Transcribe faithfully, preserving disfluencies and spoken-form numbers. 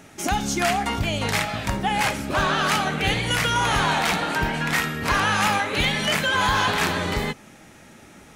Touch your king. There's power in the blood. Power in the blood.